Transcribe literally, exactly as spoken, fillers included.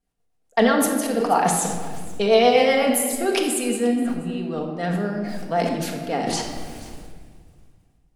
Announcements for the class. It's spooky season. We will never let you forget.